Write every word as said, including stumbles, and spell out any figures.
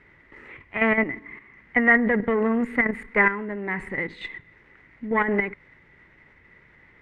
And, and then the balloon sends down the message, one negative.